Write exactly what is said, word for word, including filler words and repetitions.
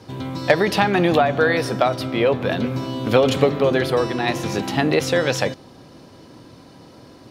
Every time a new library is about to be open, Village Book Builders organizes a ten day service activity.